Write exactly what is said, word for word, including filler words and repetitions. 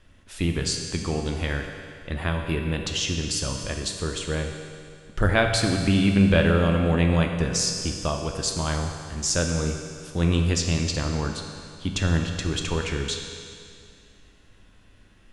Phoebus, the golden-haired, and how he had meant to shoot himself at his first ray. Perhaps it would be even better on a morning like this, he thought with a smile, and suddenly, flinging his hands downwards, he turned to his torturers.